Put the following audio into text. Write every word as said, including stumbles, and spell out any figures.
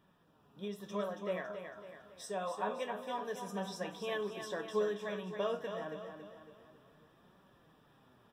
use the toilet there. So I'm going to film this as much as I can. We can start toilet training both of them.